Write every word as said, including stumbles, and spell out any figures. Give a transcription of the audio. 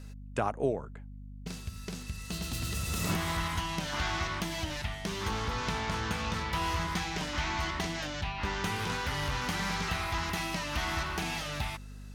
dot org.